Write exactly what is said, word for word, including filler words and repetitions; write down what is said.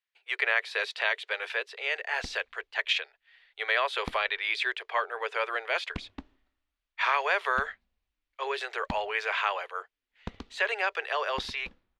You can access tax benefits and asset protection. You may also find it easier to partner with other investors. However, oh, isn't there always a however? Setting up an L L C